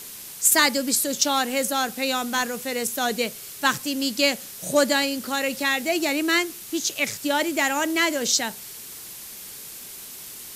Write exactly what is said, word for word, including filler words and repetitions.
صد و بیست و چهار هزار پیامبر رو فرستاده. وقتی میگه خدا این کارو کرده یعنی من هیچ اختیاری در آن نداشتم.